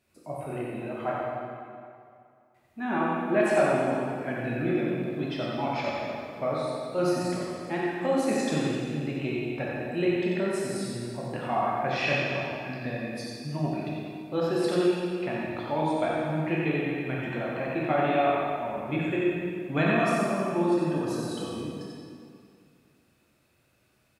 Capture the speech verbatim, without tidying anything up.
offering the height. Now let's have a look at the rhythm which are not shuffled. First, asystole. An asystole indicates that the electrical system of the heart has shut down and there is no beating. Asystole can be caused by untreated ventricular tachycardia or V Fib. Whenever someone goes into asystole,